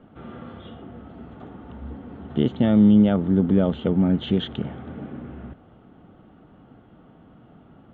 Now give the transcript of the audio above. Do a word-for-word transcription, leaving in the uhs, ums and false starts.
Песня «Меня влюблялся в мальчишки».